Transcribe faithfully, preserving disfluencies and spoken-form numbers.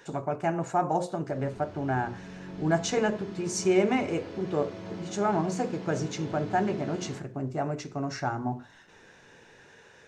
insomma qualche anno fa a Boston che abbia fatto una, una cena tutti insieme e appunto dicevamo, ma sai che quasi cinquanta anni che noi ci frequentiamo e ci conosciamo.